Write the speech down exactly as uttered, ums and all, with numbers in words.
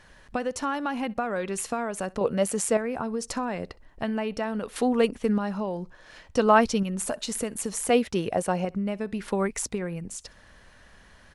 By the time I had burrowed as far as I thought necessary, I was tired, and lay down at full length in my hole, delighting in such a sense of safety as I had never before experienced.